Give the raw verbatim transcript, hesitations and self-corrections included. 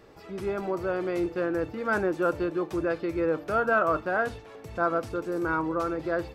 دستگیری مزاحم اینترنتی و نجات دو کودک گرفتار در آتش توسط ماموران گشت